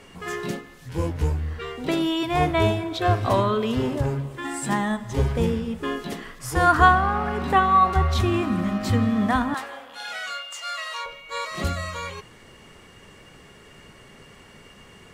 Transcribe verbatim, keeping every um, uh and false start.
Being an angel only a Santa baby, so hurry down the chimney tonight.